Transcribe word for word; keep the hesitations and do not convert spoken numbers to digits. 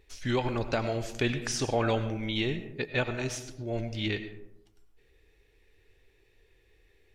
furent notamment Félix Roland-Moumié et Ernest Ouandié.